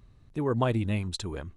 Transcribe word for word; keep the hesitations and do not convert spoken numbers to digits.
They were mighty names to him.